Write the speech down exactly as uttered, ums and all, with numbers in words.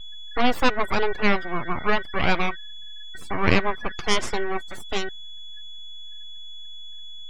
Eyesight was unintelligible, but words were able, so were able to place him with distinct